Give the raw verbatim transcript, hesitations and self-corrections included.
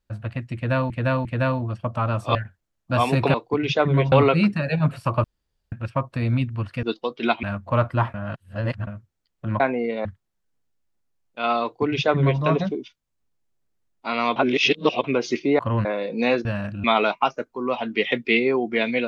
سباكيتي كده وكده وكده وبتحط عليها اه. صويا. اه بس ممكن كان كل شعب بيقول موجود لك دي تقريبا في الثقافة، بتحط ميت بول كده، بتحط اللحم. كرات لحمة في المكرونة. يعني آه كل شعب الموضوع بيختلف ده في... انا ما بحبش الضحى، بس في مكرونة آه ناس ده على حسب كل واحد بيحب ايه وبيعملها.